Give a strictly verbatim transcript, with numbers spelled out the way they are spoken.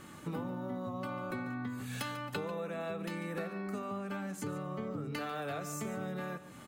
amor, por abrir el corazón a la sana.